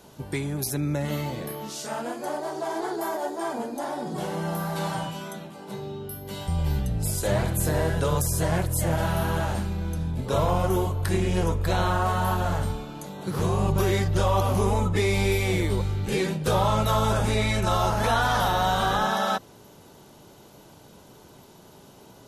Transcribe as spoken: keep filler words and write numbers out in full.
Bills and me. Серце до серця, до руки рука, губи до губів і до ноги нога.